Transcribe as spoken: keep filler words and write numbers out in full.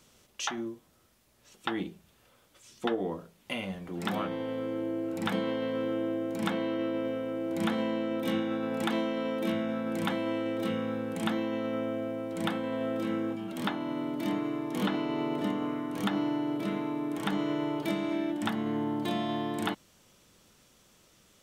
two, three, four, and one.